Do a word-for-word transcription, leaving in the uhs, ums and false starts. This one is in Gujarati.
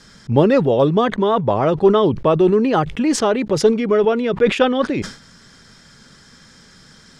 મને વોલમાર્ટમાં બાળકોના ઉત્પાદનોની આટલી સારી પસંદગી મળવાની અપેક્ષા નહોતી.